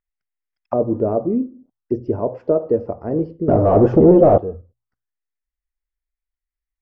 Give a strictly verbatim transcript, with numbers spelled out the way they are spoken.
Abu Dhabi ist die Hauptstadt der Vereinigten Arabischen Emirate.